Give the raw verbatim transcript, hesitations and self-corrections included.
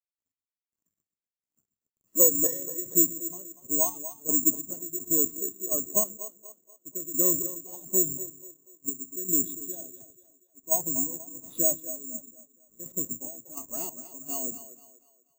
So man gets his punt blocked, but he gets credited for a six-yard punt because it goes off of the defender's chest. It's off of Wilson's chest. I guess because the ball's not round. Somehow it's